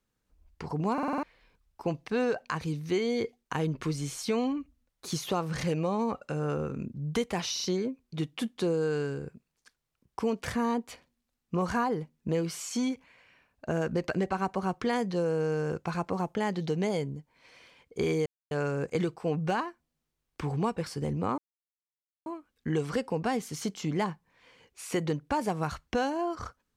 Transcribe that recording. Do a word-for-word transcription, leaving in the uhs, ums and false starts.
pour moi, qu'on peut arriver à une position qui soit vraiment euh, détachée de toute euh, contrainte morale, mais aussi euh, mais, mais par rapport à plein de par rapport à plein de domaines. Et, euh, et le combat, pour moi personnellement, le vrai combat, il se situe là. C'est de ne pas avoir peur